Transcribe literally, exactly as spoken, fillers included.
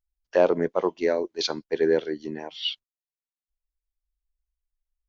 Terme parroquial de Sant Pere de Rellinars.